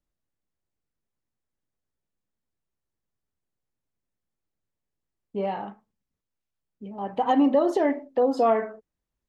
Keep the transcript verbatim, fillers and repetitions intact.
Yeah. Yeah, th- I mean, those are, those are